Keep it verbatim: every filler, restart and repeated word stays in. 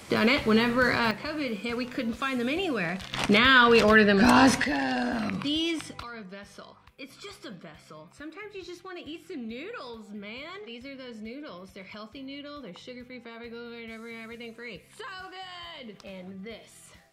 Done it. Whenever uh, COVID hit, we couldn't find them anywhere. Now we order them at Costco. These are a vessel. It's just a vessel. Sometimes you just want to eat some noodles, man. These are those noodles. They're healthy noodles. They're sugar-free, fabric, everything free. So good. And this.